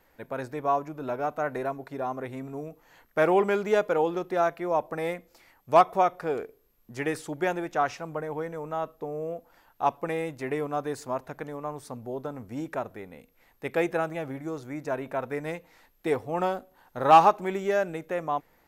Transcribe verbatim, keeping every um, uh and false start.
पर इस दे बावजूद लगातार डेरा मुखी राम रहीम नूं पैरोल मिलती है। पैरोल दे उत्ते आके वो अपने वख-वख जिहड़े सूबियां दे विच आश्रम बने हुए ने उन्हां तों अपने जिहड़े उन्हां दे समर्थक ने उन्हां नूं संबोधन भी करते हैं ते कई तरह दीयां वीडियोज़ भी जारी करते हैं ते हुण राहत मिली है। नहीं तो माम